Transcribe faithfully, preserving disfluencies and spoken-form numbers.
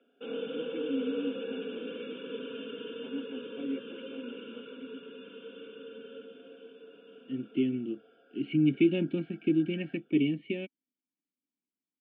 Entiendo. ¿Significa entonces que tú tienes experiencia